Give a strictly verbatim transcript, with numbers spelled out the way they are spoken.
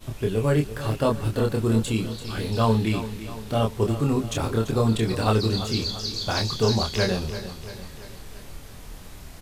పిల్లవాడి ఖాతా భద్రత గురించి భయంగా ఉండి, తన పొదుపును జాగ్రత్తగా ఉంచే విధాల గురించి బ్యాంకుతో మాట్లాడాను.